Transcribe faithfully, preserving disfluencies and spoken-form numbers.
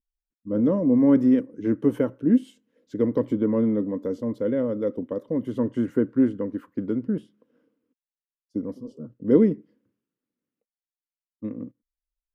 Maintenant, au moment où dire je peux faire plus, c'est comme quand tu demandes une augmentation de salaire à ton patron. Tu sens que tu fais plus, donc il faut qu'il te donne plus. C'est dans ce sens-là. Ben oui. Mm, mm.